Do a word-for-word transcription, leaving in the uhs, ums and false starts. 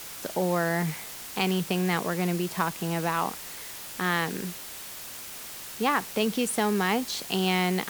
or anything that we're going to be talking about. Um, yeah, thank you so much. And